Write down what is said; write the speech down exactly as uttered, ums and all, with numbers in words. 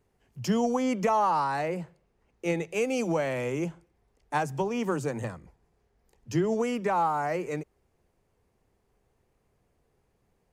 Do we die in any way as believers in him? Do we die in